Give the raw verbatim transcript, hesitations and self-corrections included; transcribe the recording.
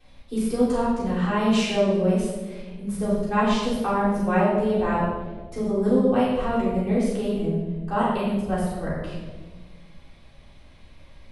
He still talked in a high, shrill voice, and still thrashed his arms wildly about, till the little white powder the nurse gave him got in its best work.